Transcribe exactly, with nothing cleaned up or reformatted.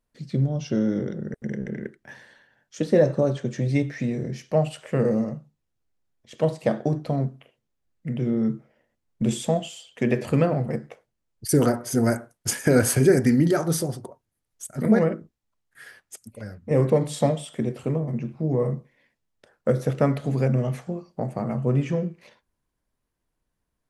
Effectivement, je, euh, je suis d'accord avec ce que tu dis. Et puis, euh, je pense que, je pense qu'il y a autant de, de sens que d'êtres humains, en fait. C'est vrai, c'est vrai. Ça veut dire qu'il y a des milliards de sens, quoi. C'est incroyable. Ouais. C'est incroyable. Il y a autant de sens que d'êtres humains. Du coup, euh, euh, certains le trouveraient dans la foi, enfin la religion.